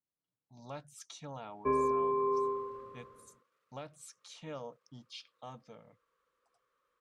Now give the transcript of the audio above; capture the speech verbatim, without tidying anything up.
Let's kill ourselves. It's let's kill each other.